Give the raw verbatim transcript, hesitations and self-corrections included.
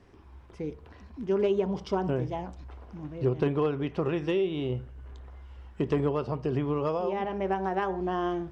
Sí, yo leía mucho antes, sí. ya. Ver, yo tengo el Víctor Rite y, y tengo bastantes libros grabados. Y ahora me van a dar una,